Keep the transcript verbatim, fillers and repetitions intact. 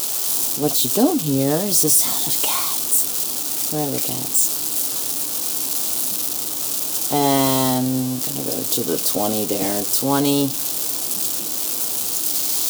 What you don't hear is the sound of cats. Where are the cats? And I'm going to go to the twenty there. twenty.